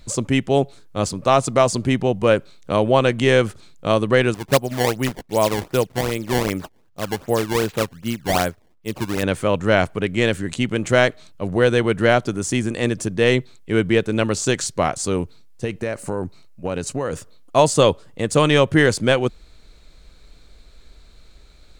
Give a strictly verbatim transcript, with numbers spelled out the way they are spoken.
some people, uh, some thoughts about some people, but uh, want to give uh, the Raiders a couple more weeks while they're still playing games uh, before we really start to deep dive into the N F L draft. But again, if you're keeping track of where they were drafted, the season ended today, it would be at the number six spot. So take that for what it's worth. Also, Antonio Pierce met with